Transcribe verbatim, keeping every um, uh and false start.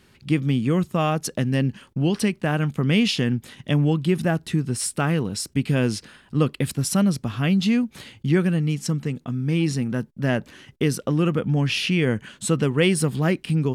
Give me your thoughts, and then we'll take that information and we'll give that to the stylist. Because look, if the sun is behind you, you're going to need something amazing that that is a little bit more sheer, so the rays of light can go